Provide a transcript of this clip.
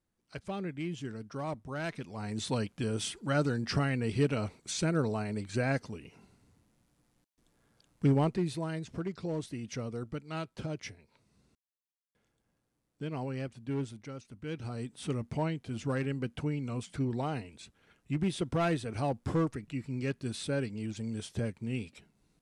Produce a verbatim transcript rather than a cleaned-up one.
I found it easier to draw bracket lines like this rather than trying to hit a center line exactly. We want these lines pretty close to each other, but not touching. Then all we have to do is adjust the bit height so the point is right in between those two lines. You'd be surprised at how perfect you can get this setting using this technique.